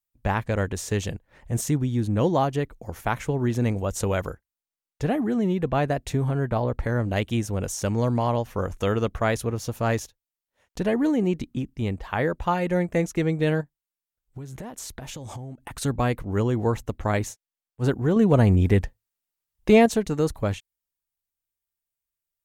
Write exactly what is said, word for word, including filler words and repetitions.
back at our decision and see we use no logic or factual reasoning whatsoever. Did I really need to buy that two hundred dollars pair of Nikes when a similar model for a third of the price would have sufficed? Did I really need to eat the entire pie during Thanksgiving dinner? Was that special home Exerbike really worth the price? Was it really what I needed? The answer to those questions